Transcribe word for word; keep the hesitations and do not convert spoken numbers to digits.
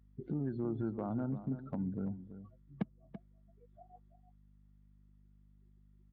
Du, wieso Silvana nicht mitkommen will.